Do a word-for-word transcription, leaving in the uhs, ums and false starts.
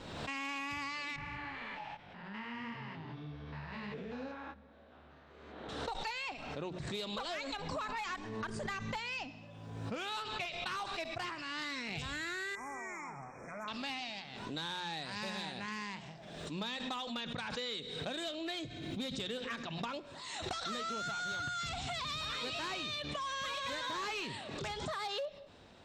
tục đi rụt khiêm lấy anh nhầm khoa đây anh anh sẽ đạp đi hướng cái bao cái pra này à mẹ này này mẹ bao mẹ pra đi riêng đi bây giờ riêng a cầm băng này chùa sạ nhầm về tay về tay bên thầy